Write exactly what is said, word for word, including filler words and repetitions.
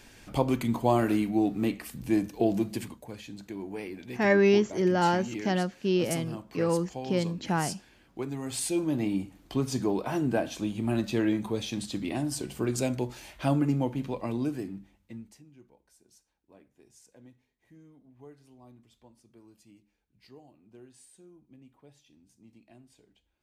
Public inquiry will make the, all the difficult questions go away. Harris Elias Kanofsky and Gyo Kien Chai. When there are so many political and actually humanitarian questions to be answered, for example, how many more people are living in tinder boxes like this? I mean, who, where does the line of responsibility drawn? There is so many questions needing answered.